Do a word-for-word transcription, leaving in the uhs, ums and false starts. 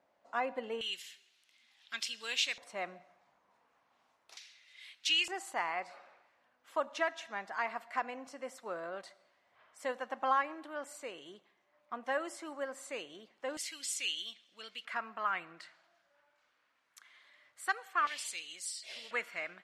I believe. And he worshipped him. Jesus said, "For judgment I have come into this world, so that the blind will see, and those who will see, those who see will become blind." Some Pharisees who were with him